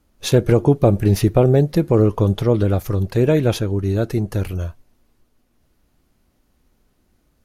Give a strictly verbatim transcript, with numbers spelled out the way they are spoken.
Se preocupan principalmente por el control de la frontera y la seguridad interna.